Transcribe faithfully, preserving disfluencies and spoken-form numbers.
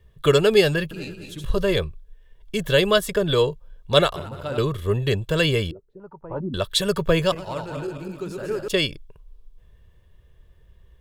ఇక్కడున్న మీ అందరికీ శుభోదయం. ఈ త్రైమాసికంలో మన అమ్మకాలు రెండింతలయ్యాయి, పది లక్షలకు పైగా ఆర్డర్లు ఇంకోసారి వచ్చాయి.